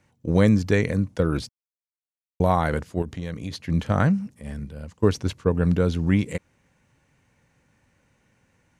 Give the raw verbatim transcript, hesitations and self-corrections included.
Wednesday and Thursday, live at four p.m. Eastern Time. And, uh, of course, this program does re-air